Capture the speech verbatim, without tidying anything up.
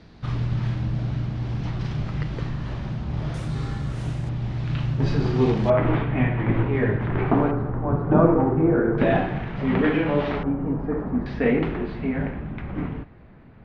This is a little butler's pantry here. What's, what's notable here is that the original eighteen sixties safe is here.